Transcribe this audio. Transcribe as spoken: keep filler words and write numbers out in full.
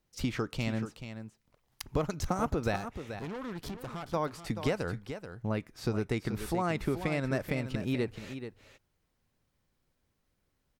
t-shirt cannons. T-shirt cannons. But on top, on of, that, top of that, in order to keep the hot dogs, hot dogs together, together, like so like, that they can so fly they can to a fan and that fan can, can eat it, can eat it